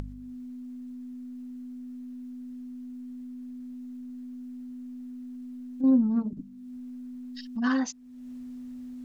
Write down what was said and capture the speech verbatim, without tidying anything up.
うんうん。わあ、